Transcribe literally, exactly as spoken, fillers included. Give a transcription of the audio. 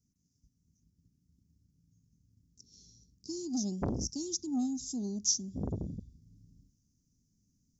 как же с каждым днем все лучше